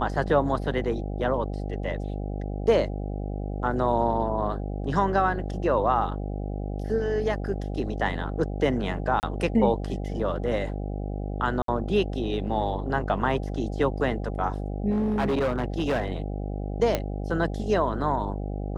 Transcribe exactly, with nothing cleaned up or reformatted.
まあ、社長もそれでやろうって言ってて、で、あのー、日本側の企業は通訳機器みたいな売ってんねやんか。結構大きい企業で、うん、あの利益もなんか毎月いちおくえんとかあるような企業やねん。で、その企業の